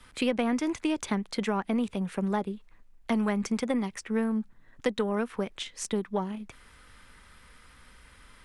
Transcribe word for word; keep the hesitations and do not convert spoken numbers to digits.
She abandoned the attempt to draw anything from Letty, and went into the next room, the door of which stood wide.